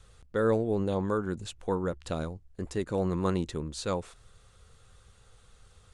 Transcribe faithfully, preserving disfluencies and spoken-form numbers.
Beryl will now murder this poor reptile and take all the money to himself.